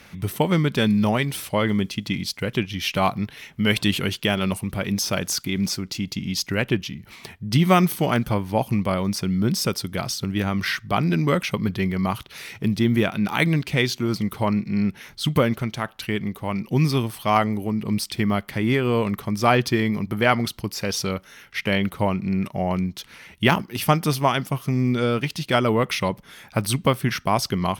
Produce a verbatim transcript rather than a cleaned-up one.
Bevor wir mit der neuen Folge mit T T E Strategy starten, möchte ich euch gerne noch ein paar Insights geben zu T T E Strategy. Die waren vor ein paar Wochen bei uns in Münster zu Gast und wir haben einen spannenden Workshop mit denen gemacht, in dem wir einen eigenen Case lösen konnten, super in Kontakt treten konnten, unsere Fragen rund ums Thema Karriere und Consulting und Bewerbungsprozesse stellen konnten. Und ja, ich fand, das war einfach ein äh, richtig geiler Workshop, hat super viel Spaß gemacht